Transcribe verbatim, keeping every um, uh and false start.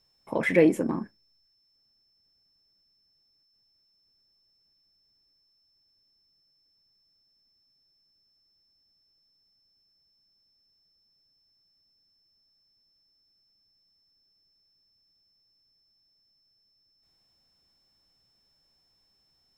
哦，是这意思吗？